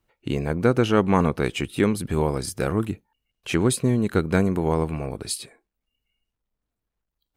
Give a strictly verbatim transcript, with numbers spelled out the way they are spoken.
и иногда даже обманутая чутьем сбивалась с дороги, чего с нею никогда не бывало в молодости.